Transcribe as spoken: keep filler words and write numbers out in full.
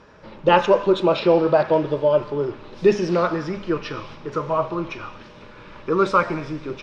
That's what puts my shoulder back onto the Von Flue. This is not an Ezekiel choke. It's a Von Flue choke. It looks like an Ezekiel choke.